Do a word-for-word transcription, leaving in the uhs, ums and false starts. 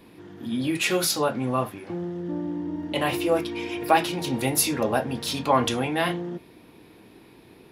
You chose to let me love you. And I feel like if I can convince you to let me keep on doing that,